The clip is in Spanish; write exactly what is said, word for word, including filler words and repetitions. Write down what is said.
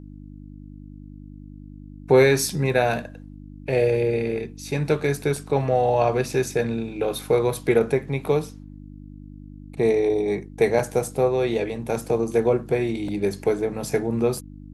Pues mira, eh, siento que esto es como a veces en los fuegos pirotécnicos, que te gastas todo y avientas todos de golpe y después de unos segundos